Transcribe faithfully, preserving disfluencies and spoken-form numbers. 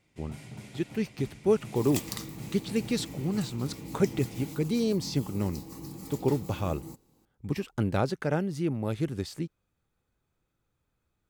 ز تُہۍ کتھ پٲٹھۍ کوٚڑوٕ کچنہٕ کس کوٗنس منٛز کھٔٹتھ یہ قدیم سنک نوٚن تہٕ کوٚرُکھ بحال۔ بہٕ چھس اندازٕ کران ز یہ مٲہر دٔسلٕے